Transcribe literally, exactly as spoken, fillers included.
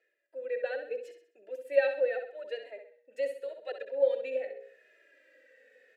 ਕੂੜੇਦਾਨ ਵਿੱਚ ਬੁੱਸਿਆ ਹੋਇਆ ਭੋਜਨ ਹੈ ਜਿਸ ਤੋਂ ਬਦਬੂ ਆਉਂਦੀ ਹੈ।